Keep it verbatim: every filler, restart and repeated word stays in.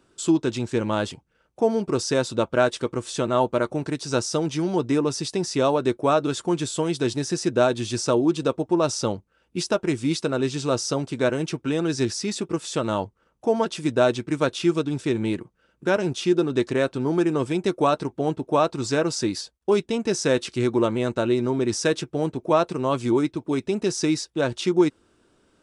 consulta de enfermagem, como um processo da prática profissional para a concretização de um modelo assistencial adequado às condições das necessidades de saúde da população, está prevista na legislação que garante o pleno exercício profissional, como atividade privativa do enfermeiro, garantida no Decreto número noventa e quatro ponto quatrocentos e seis ponto oitenta e sete que regulamenta a Lei número sete ponto quatrocentos e noventa e oito ponto oitenta e seis e artigo